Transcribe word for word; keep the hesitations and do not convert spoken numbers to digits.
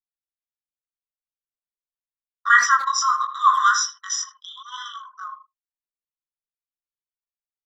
Mas está usando como? Assim, é seguindo?